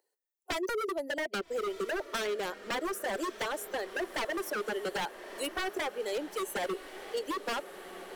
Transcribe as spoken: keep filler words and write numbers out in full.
పంతొమ్మిది వందల డెబ్బై రెండులో ఆయన మరోసారి దాస్తాన్లో కవల సోదరులుగా ద్విపాత్రాభినయం చేశారు. ఇది బాబ్